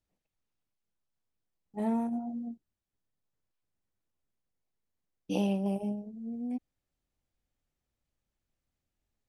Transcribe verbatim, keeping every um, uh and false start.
あー、へえ。